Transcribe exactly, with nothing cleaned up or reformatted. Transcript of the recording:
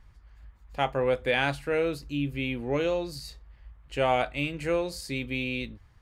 Topper with the Astros, E V Royals, Jaw Angels, C V